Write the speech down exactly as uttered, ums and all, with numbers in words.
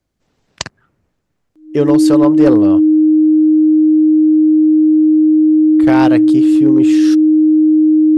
Eu não sei o nome dele, não. Cara, que filme